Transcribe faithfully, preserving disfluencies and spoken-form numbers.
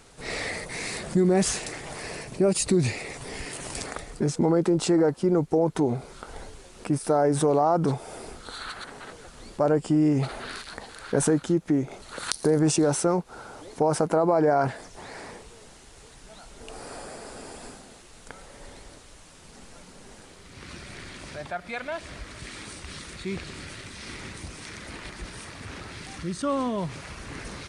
mil metros de altitude. Nesse momento a gente chega aqui no ponto que está isolado para que essa equipe da investigação possa trabalhar. ¿Levantar piernas? Sí. ¿Listo?